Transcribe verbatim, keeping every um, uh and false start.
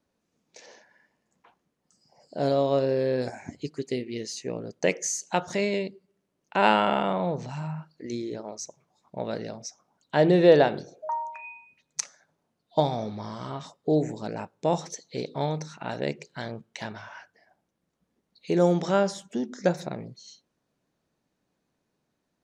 Alors, euh, écoutez bien sûr le texte. Après, ah, on va lire ensemble. On va lire ensemble. Un nouvel ami. Omar ouvre la porte et entre avec un camarade. Il embrasse toute la famille.